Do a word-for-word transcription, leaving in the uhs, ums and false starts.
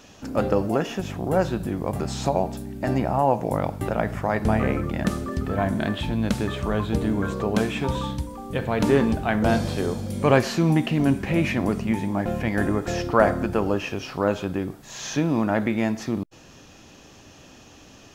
A delicious residue of the salt and the olive oil that I fried my egg in. Did I mention that this residue was delicious? If I didn't, I meant to. But I soon became impatient with using my finger to extract the delicious residue. Soon I began to